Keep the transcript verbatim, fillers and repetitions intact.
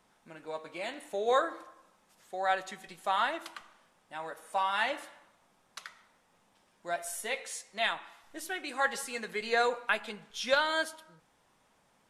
I'm going to go up again. Four. Four out of two fifty-five. Now we're at five. We're at six. Now, this may be hard to see in the video. I can just